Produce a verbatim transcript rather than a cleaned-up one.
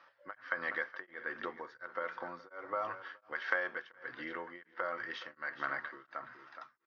Megfenyeget téged egy doboz eperkonzervvel, vagy fejbecsap egy írógéppel, és én megmenekültem.